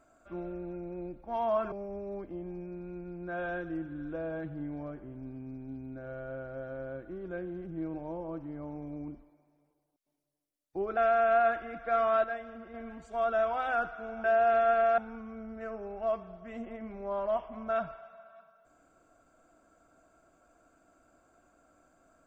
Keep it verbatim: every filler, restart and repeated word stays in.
قالوا إنا لله وإنا إليه راجعون أولئك عليهم صلوات من ربهم ورحمة